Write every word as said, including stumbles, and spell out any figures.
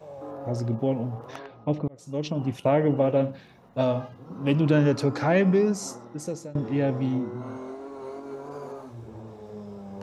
Also geboren und aufgewachsen in Deutschland. Und die Frage war dann, äh, wenn du dann in der Türkei bist, ist das dann eher wie